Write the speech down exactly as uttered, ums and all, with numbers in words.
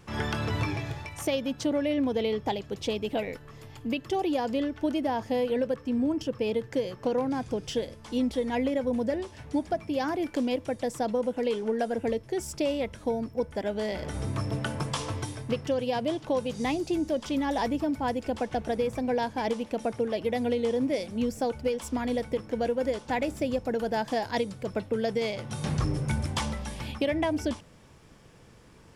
செய்திச் சுருளில் முதலில் தலைப்புச் செய்திகள். விக்டோரியாவில் புதிதாக எழுபத்தி மூன்று பேருக்கு கொரோனா தொற்று. இன்று நள்ளிரவு முதல் முப்பத்தி ஆறிற்கு மேற்பட்ட சபபுகளில் உள்ளவர்களுக்கு ஸ்டே அட் ஹோம் உத்தரவு. விக்டோரியாவில் கோவிட் நைன்டீன் தொற்றினால் அதிகம் பாதிக்கப்பட்ட பிரதேசங்களாக அறிவிக்கப்பட்டுள்ள இடங்களிலிருந்து நியூ சவுத் வேல்ஸ் மாநிலத்திற்கு வருவது தடை செய்யப்படுவதாக அறிவிக்கப்பட்டுள்ளது. இரண்டாம் சுற்று